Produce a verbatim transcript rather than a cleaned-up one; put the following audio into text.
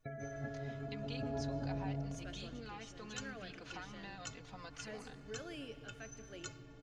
Im Gegenzug erhalten sie Gegenleistungen wie Gefangene und Informationen.